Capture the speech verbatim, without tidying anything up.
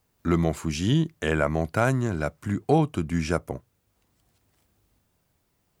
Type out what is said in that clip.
Le mont Fuji est la montagne la plus haute du Japon.